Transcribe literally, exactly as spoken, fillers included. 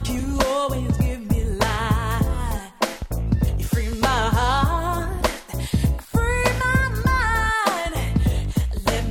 You always give me life. You free my heart.